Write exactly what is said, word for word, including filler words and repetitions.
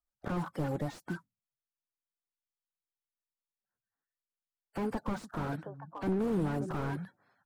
rohkeudesta. Entä koskaan, en milloinkaan,